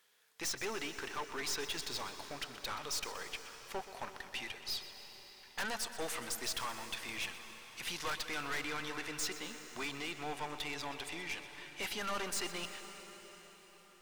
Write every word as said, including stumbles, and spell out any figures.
This ability could help researchers design quantum data storage for quantum computers. And that's all from us this time on Diffusion. If you'd like to be on radio and you live in Sydney, we need more volunteers on Diffusion. If you're not in Sydney,